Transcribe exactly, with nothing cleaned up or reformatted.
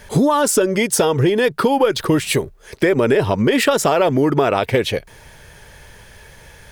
હું આ સંગીત સાંભળીને ખૂબ જ ખુશ છું. તે મને હંમેશા સારા મૂડમાં રાખે છે.